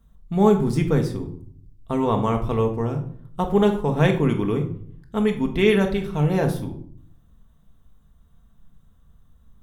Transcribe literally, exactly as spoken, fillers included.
মই বুজি পাইছোঁ আৰু আমাৰ ফালৰ পৰা আপোনাক সহায় কৰিবলৈ আমি গোটেই ৰাতি সাৰে আছোঁ।